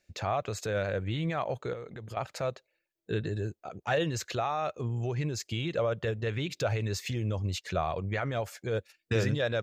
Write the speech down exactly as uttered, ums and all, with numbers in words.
Tat, was der Herr Wehinger auch ge- gebracht hat. Äh, allen ist klar, wohin es geht, aber der, der Weg dahin ist vielen noch nicht klar. Und wir haben ja auch, äh, wir mhm. sind ja in der